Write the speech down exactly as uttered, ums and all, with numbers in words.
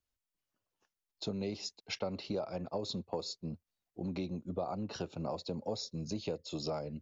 Zunächst stand hier ein Außenposten, um gegenüber Angriffen aus dem Osten sicher zu sein.